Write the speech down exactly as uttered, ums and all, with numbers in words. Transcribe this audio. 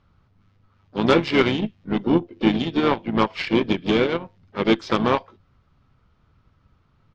En Algérie, le groupe est leader du marché des bières avec sa marque